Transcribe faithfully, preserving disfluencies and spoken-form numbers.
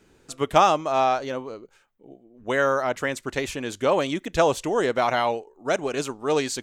It's become, uh, you know, where uh, transportation is going. You could tell a story about how Redwood is a really